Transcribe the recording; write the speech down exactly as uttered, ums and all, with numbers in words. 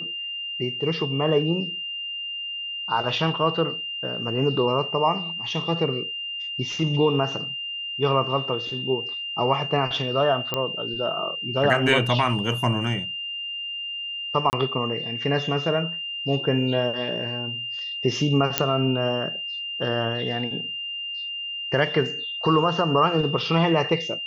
بيترشوا بملايين علشان خاطر آه، ملايين الدولارات طبعا، عشان خاطر يسيب جون مثلا، يغلط غلطه ويسيب جون، او واحد تاني عشان يضيع انفراد او يضيع يضيع الحاجات دي الماتش. طبعا غير قانونية. طبعا غير قانونيه. يعني في ناس مثلا ممكن آه، تسيب مثلا آه، آه، يعني تركز كله مثلا براهن ان برشلونه هي اللي هتكسب،